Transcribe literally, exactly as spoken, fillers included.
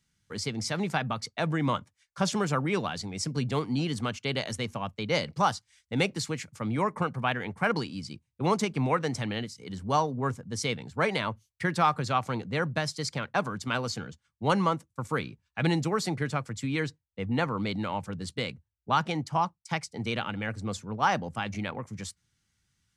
is saving seventy-five bucks every month. Customers are realizing they simply don't need as much data as they thought they did. Plus, they make the switch from your current provider incredibly easy. It won't take you more than ten minutes. It is well worth the savings. Right now, Pure Talk is offering their best discount ever to my listeners. One month for free. I've been endorsing Pure Talk for two years. They've never made an offer this big. Lock in talk, text, and data on America's most reliable five G network for just